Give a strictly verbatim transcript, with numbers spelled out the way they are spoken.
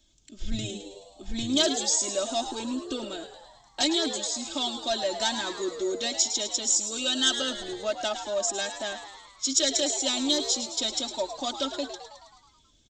Vli, vli nye du si le xɔxɔe nutome. Enye du si xɔ ŋkɔ le Ghana godo ɖe tsitsetse si woyɔna be Vli Waterfalls la ta. Tsitsetse sia nye tsitsetse kɔkɔtɔ